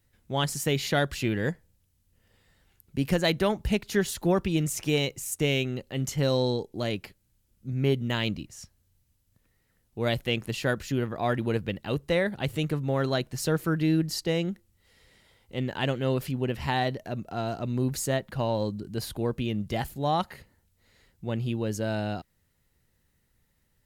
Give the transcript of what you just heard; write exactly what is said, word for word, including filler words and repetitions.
wants to say sharpshooter. Because I don't picture Scorpion Sting until, like, mid nineties. Where I think the sharpshooter already would have been out there. I think of more like the Surfer Dude Sting. And I don't know if he would have had a, a, a moveset called the Scorpion Deathlock when he was a...